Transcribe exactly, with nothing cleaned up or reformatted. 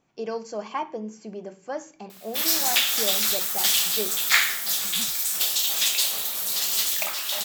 It also happens to be the first and only one here that does this.